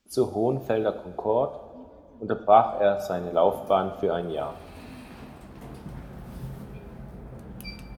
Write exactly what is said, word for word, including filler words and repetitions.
Zur Hohenfelder Concorde unterbrach er seine Laufbahn für ein Jahr.